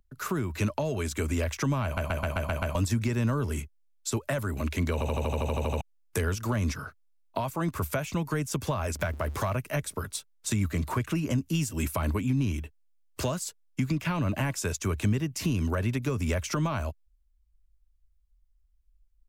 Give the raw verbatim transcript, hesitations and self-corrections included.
Crew can always go the extra mile. Ones who get in early so everyone can go home. There's Grainger, offering professional-grade supplies backed by product experts so you can quickly and easily find what you need. Plus, you can count on access to a committed team ready to go the extra mile